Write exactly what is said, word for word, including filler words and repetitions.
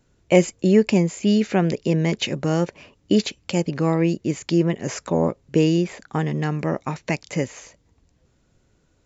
As you can see from the image above, each category is given a score based on a number of factors.